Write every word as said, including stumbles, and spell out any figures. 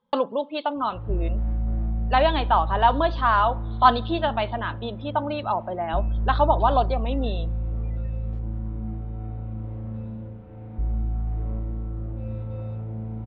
สรุปลูกพี่ต้องนอนพื้นแล้วยังไงต่อคะแล้วเมื่อเช้าตอนนี้พี่จะไปสนามบินพี่ต้องรีบออกไปแล้วแล้วเขาบอกว่ารถยังไม่มี